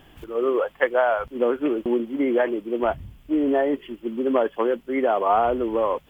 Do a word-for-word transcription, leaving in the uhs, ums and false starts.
ကျွန်တော်တို့အထက်ကပြည်တော်စုဝန်ကြီးတွေကနေပြီးတော့မှပြည်နိုင်ရေးစီစဉ်ပြီးတော့မှဆောင်ရွက်ပေးတာပါလို့တော့